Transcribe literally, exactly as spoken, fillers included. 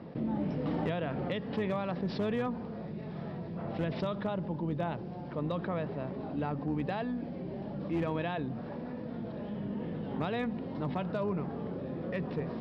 Y ahora, este que va al accesorio, flexor carpocubital, con dos cabezas, la cubital y la humeral. ¿Vale? Nos falta uno, este.